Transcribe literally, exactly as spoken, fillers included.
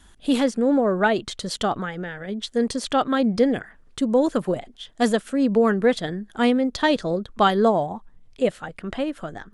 He has no more right to stop my marriage than to stop my dinner, to both of which, as a free-born Briton, I am entitled by law, if I can pay for them.